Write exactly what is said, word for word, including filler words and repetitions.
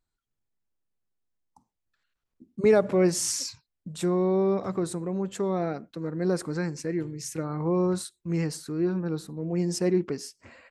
Mira, pues yo acostumbro mucho a tomarme las cosas en serio. Mis trabajos, mis estudios me los tomo muy en serio y pues